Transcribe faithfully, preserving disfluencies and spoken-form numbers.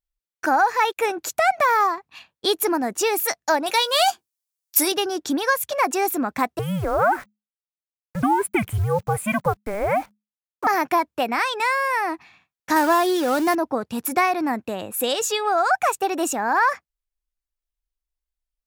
後輩くん来たんだ。いつものジュースお願いね。ついでに君が好きなジュースも買っていいよ。どうして君をパシるかって？分かってないな。可愛い女の子を手伝えるなんて青春を謳歌してるでしょ。